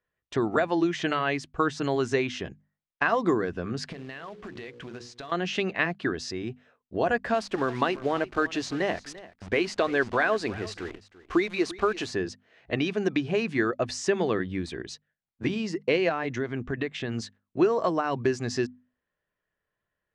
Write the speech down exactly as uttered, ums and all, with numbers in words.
To revolutionize personalization, algorithms can now predict with astonishing accuracy what a customer might want to purchase next based on their browsing history, previous purchases, and even the behavior of similar users. These A I-driven predictions will allow businesses